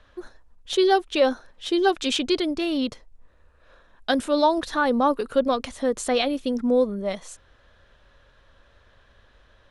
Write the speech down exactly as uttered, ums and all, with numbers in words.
She loved you. She loved you. She did indeed. And for a long time, Margaret could not get her to say anything more than this.